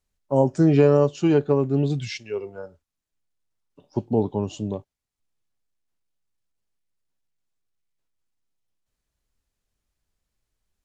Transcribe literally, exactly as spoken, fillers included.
altın jenerasyonu yakaladığımızı düşünüyorum yani futbol konusunda.